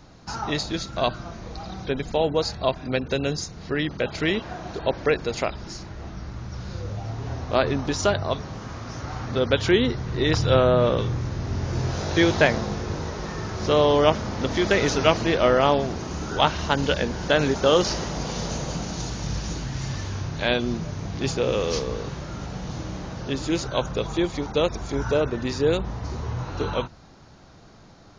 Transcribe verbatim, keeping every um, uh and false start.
is use of twenty-four volts of maintenance-free battery to operate the trucks. Uh, in beside of the battery is a fuel tank. So rough, the fuel tank is roughly around one hundred ten liters, and is a is use of the fuel filter to filter the diesel to